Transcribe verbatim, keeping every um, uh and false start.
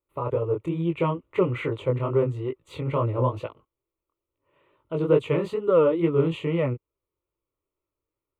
发表的第一张正式全长专辑《青少年妄想》。那就在全新的一轮巡演